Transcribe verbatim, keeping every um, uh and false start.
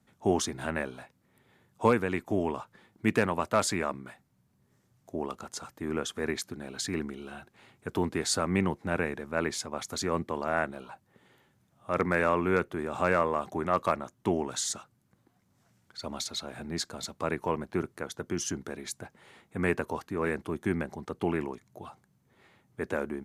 huusin hänelle. Hoi veli Kuula, miten ovat asiamme? Kuula katsahti ylös veristyneillä silmillään ja tuntiessaan minut näreiden välissä vastasi ontolla äänellä. Armeija on lyöty ja hajallaan kuin akanat tuulessa. Samassa sai hän niskaansa pari kolme tyrkkäystä pyssynperistä ja meitä kohti ojentui kymmenkunta tuliluikkua. Vetäydyin